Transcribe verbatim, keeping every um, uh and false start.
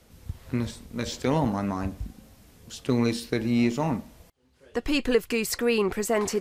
And that's, that's still on my mind, still is thirty years on. The people of Goose Green presented